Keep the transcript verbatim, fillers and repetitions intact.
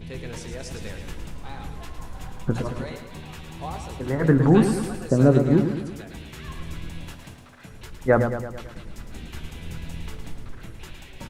Taking a siesta there. Wow. That's great. Awesome. اللعب البوس تعملها بالبوس. يلا.